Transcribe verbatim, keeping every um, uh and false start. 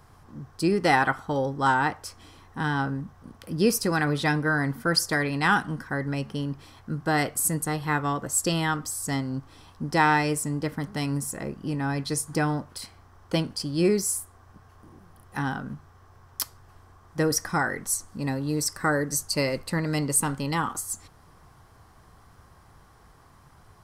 do that a whole lot. Um, used to when I was younger and first starting out in card making, but since I have all the stamps and dies and different things, I, you know, I just don't think to use um, those cards, you know, use cards to turn them into something else.